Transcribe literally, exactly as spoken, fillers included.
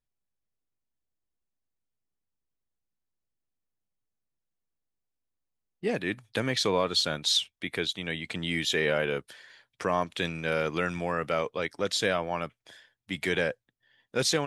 Yeah, dude, that makes a lot of sense because, you know, you can use A I to prompt and uh, learn more about, like, let's say I want to be good at, let's say I